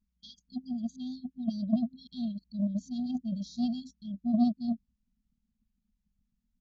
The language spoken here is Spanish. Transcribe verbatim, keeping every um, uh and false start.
Está organizado por el grupo en los comerciales dirigidos al público